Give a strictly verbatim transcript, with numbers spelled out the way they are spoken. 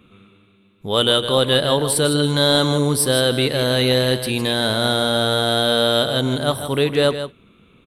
ولقد أرسلنا موسى بآياتنا أن أخرج